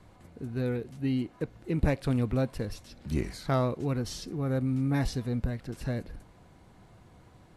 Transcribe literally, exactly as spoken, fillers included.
the the uh, impact on your blood tests. Yes. How what a what a massive impact it's had.